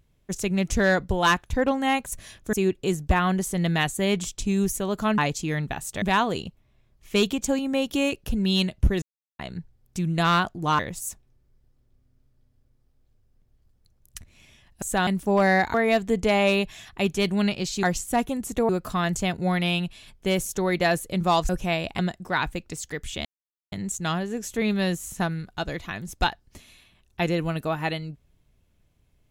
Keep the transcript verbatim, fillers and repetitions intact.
Her signature black turtlenecks for suit is bound to send a message to Silicon Valley to your investor. Valley. Fake it till you make it can mean prison time. Do not lie. So, and for our story of the day, I did want to issue our second story, a content warning. This story does involve, okay, um, graphic description. And it's not as extreme as some other times, but I did want to go ahead and